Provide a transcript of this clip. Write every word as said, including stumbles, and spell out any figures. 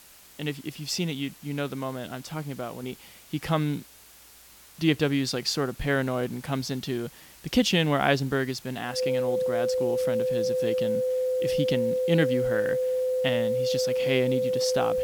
and if if you've seen it, you you know the moment I'm talking about when he he come, D F W is like sort of paranoid and comes into the kitchen where Eisenberg has been asking an old grad school friend of his if they can if he can interview her, and he's just like, hey, I need you to stop.